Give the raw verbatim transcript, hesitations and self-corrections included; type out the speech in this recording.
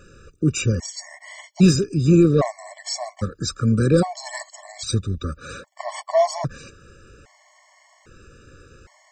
Участие. Из Еревана Александр Искандарян, Института Кавказа.